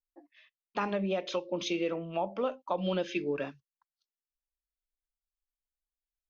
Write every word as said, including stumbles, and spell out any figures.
Tan aviat se'l considera un moble com una figura.